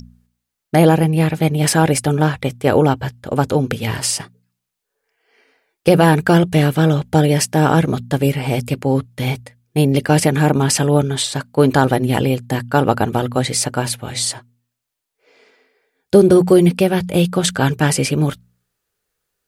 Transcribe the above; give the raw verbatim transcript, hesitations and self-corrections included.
Meilarenjärven ja Saariston lahdet ja ulapat ovat umpijäässä. Kevään kalpea valo paljastaa armotta virheet ja puutteet niin likaisen harmaassa luonnossa kuin talven jäljiltä kalvakan valkoisissa kasvoissa. Tuntuu kuin kevät ei koskaan pääsisi murtamaan.